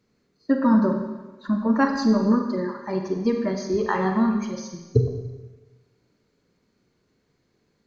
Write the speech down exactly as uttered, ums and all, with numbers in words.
Cependant, son compartiment moteur a été déplacé à l'avant du châssis.